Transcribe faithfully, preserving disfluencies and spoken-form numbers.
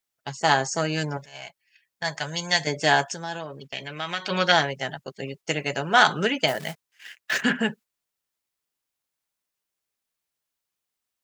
かさ、そういうので、なんかみんなでじゃあ集まろうみたいな、ママ友だみたいなこと言ってるけど、まあ無理だよね。